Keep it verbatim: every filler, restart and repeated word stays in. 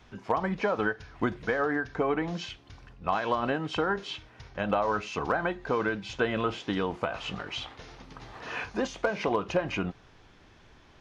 from each other with barrier coatings, nylon inserts, and our ceramic-coated stainless steel fasteners. This special attention